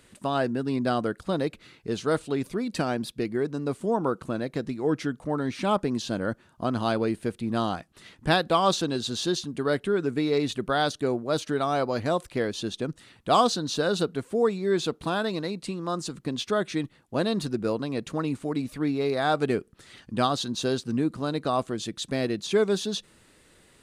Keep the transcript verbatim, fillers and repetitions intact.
five million dollars clinic is roughly three times bigger than the former clinic at the Orchard Corner Shopping Center on Highway fifty-nine. Pat Dawson is Assistant Director of the V A's Nebraska Western Iowa Healthcare System. Dawson says up to four years of planning and eighteen months of construction went into the building at twenty forty-three A Avenue. Dawson says the new clinic offers expanded services,